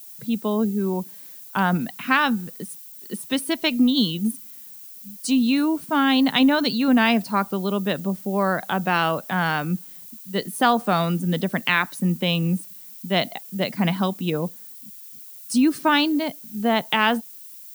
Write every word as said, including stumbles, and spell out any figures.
people who um, have sp- specific needs. Do you find, I know that you and I have talked a little bit before about um, the cell phones and the different apps and things that, that kind of help you. Do you find that as